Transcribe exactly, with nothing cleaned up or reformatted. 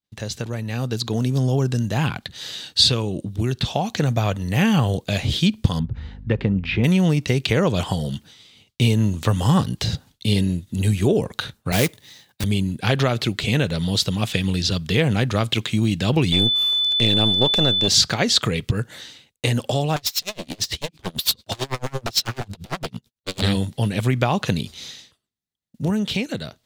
tested right now that's going even lower than that. So we're talking about now a heat pump that can genuinely take care of a home in Vermont, in New York, right? I mean, I drive through Canada. Most of my family's up there, and I drive through Q E W, and I'm looking at this skyscraper, and all I see is heat pumps all around the side of the building, you know, on every balcony. We're in Canada.